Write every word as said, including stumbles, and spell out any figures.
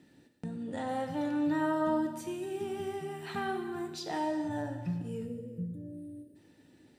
You'll never know, dear, how much I love you.